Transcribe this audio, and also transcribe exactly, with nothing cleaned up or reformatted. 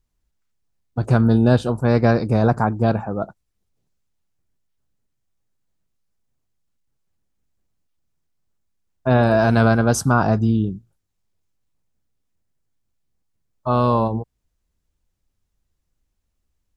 ما كملناش، اه فهي جا- جايه لك على الجرح بقى. آه انا انا بسمع قديم. اه